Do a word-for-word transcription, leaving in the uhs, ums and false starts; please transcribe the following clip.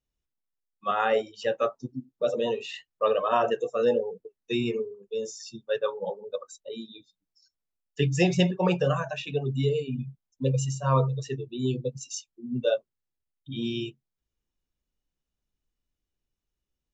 Mas já está tudo mais ou menos programado, já estou fazendo um roteiro, vendo se vai dar algum, algum lugar para sair. Fico sempre, sempre comentando, ah, tá chegando o dia, e como é que vai ser sábado, como é que vai ser domingo, como é que vai ser segunda. E